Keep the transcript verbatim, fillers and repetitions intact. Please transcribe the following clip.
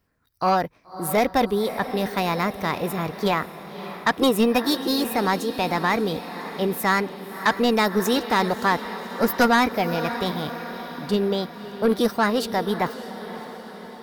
اور زر پر بھی اپنے خیالات کا اظہار کیا۔ اپنی زندگی کی سماجی پیداوار میں انسان اپنے ناگزیر تعلقات استوار کرنے لگتے ہیں، جن میں ان کی خواہش کا بھی دخل